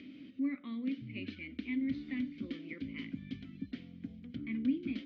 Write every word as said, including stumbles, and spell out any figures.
We're always patient and respectful of your pet. And we make